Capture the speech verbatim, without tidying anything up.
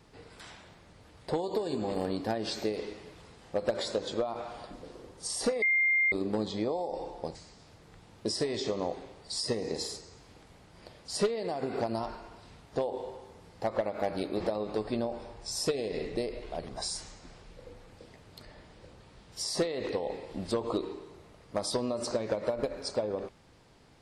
尊いものに対して私たちは聖という文字を、聖書の聖です。聖なるかなと高らかに歌う時の聖であります。聖と俗、まあ、そんな使い方で使い分け